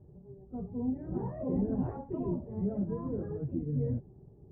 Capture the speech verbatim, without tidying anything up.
But Boomer, yeah, yeah, yeah,